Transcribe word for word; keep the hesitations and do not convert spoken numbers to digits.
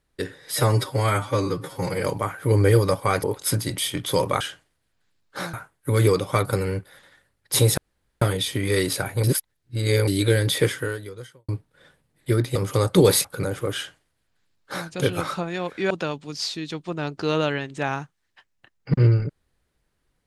相同爱好的朋友吧，如果没有的话，就自己去做吧。如果有的话，可能让你去约一下，因为因为一个人确实有的时候有点怎么说呢，惰性，可能说是，嗯，就对吧？是朋友约不得不去，就不能割了人家。嗯。